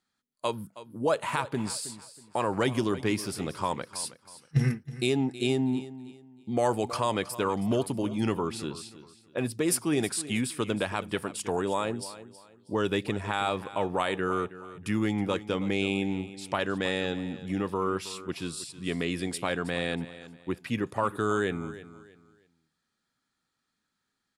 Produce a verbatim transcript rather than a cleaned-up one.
of what happens on a regular basis in the comics. in in Marvel Comics, there are multiple universes, and it's basically an excuse for them to have different storylines, where they can have a writer doing like the main Spider-Man universe, which is the Amazing Spider-Man with Peter Parker and